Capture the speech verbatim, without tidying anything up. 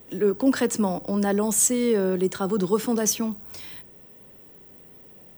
Le, concrètement, on a lancé euh, les travaux de refondation